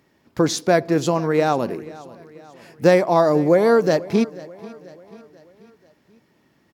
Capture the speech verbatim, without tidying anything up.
perspectives on reality. They are aware that people